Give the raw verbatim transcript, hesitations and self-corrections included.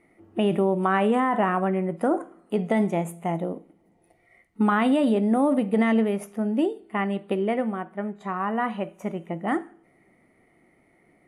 మీరు మాయా రావణునితో యుద్ధం చేస్తారు. మాయ ఎన్నో విఘ్నాలు వేస్తుంది, కానీ పిల్లలు మాత్రం చాలా హెచ్చరికగా